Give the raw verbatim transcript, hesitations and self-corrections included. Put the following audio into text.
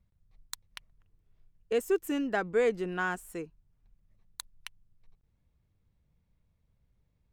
Asutene da bridge no ase.